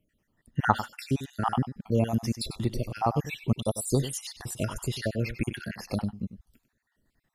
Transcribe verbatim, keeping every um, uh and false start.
Nach Kriegern wären sie zu literarisch und erst sechzig bis achtzig Jahre später entstanden.